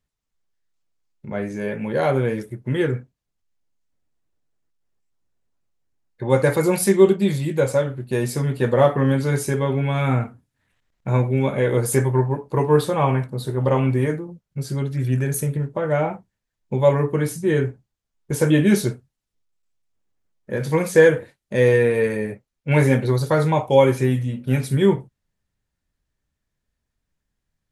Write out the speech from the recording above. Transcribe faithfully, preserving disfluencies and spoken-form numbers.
Mas é molhado, velho. Eu fiquei com medo. Eu vou até fazer um seguro de vida, sabe? Porque aí se eu me quebrar, pelo menos eu recebo alguma, alguma, é, eu recebo propor- proporcional, né? Então se eu quebrar um dedo, no seguro de vida eles têm que me pagar o valor por esse dedo. Você sabia disso? É, tô falando sério. É, um exemplo, se você faz uma pólice aí de quinhentos mil,